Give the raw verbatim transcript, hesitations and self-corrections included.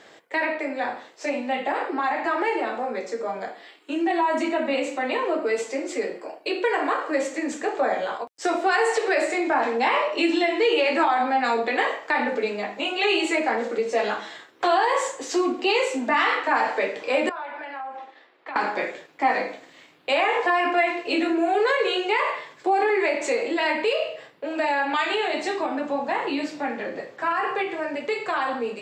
கரெக்ட்டுங்களா? ஸோ இந்த டேர்ம் மறக்காமல் ஞாபகம் வச்சுக்கோங்க. இந்த லாஜிக்கை பேஸ் பண்ணி உங்கள் கொஸ்டின்ஸ் இருக்கும். இப்போ நம்ம கொஸ்டின்ஸ்க்கு போயிடலாம். ஸோ ஃபர்ஸ்ட் கொஸ்டின் பாருங்க, இதுலேருந்து ஏதோ ஆட் மேன் அவுட்னு கண்டுபிடிங்க. நீங்களே ஈஸியாக கண்டுபிடிச்சிடலாம். Purse, suitcase, back, carpet. ஏதோ odd man out? Carpet. Correct. ஏர், கார்பெட் இது மூணும் நீங்கள் பொருள் வச்சு இல்லாட்டி உங்கள் மணியை வச்சு கொண்டு போக யூஸ் பண்ணுறது. கார்பெட் வந்துட்டு கால் மீதி.